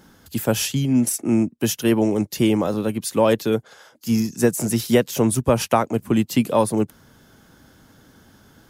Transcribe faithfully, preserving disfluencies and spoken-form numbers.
die verschiedensten Bestrebungen und Themen. Also da gibt's Leute, die setzen sich jetzt schon super stark mit Politik aus und mit